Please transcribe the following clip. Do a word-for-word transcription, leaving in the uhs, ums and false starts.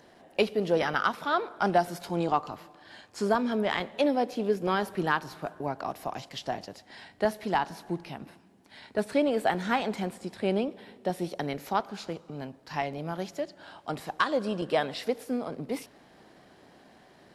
Ich bin Juliana Afram und das ist Toni Rockhoff. Zusammen haben wir ein innovatives neues Pilates-Workout für euch gestaltet, das Pilates Bootcamp. Das Training ist ein High-Intensity-Training, das sich an den fortgeschrittenen Teilnehmer richtet und für alle die, die gerne schwitzen und ein bisschen